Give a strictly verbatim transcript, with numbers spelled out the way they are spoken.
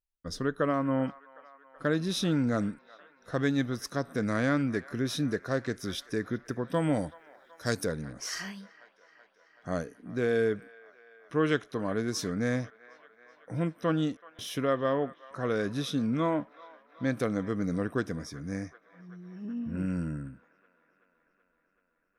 それからあの、彼自身が壁にぶつかって悩んで苦しんで解決していくってことも書いてあります。はい。はい。で、プロジェクトもあれですよね。本当に修羅場を彼自身のメンタルな部分で乗り越えてますよね。うん。うん